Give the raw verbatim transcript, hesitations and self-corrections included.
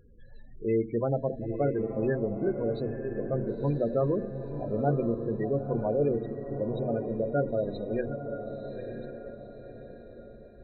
eh, que van a participar de los talleres de empleo, van a ser importantes contratados, además de los treinta y dos formadores que también se van a contratar para desarrollar